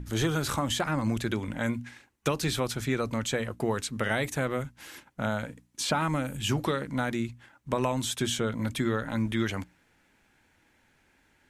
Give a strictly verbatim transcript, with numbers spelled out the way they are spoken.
We zullen het gewoon samen moeten doen. En dat is wat we via dat Noordzeeakkoord bereikt hebben. Uh, samen zoeken naar die balans tussen natuur en duurzaam.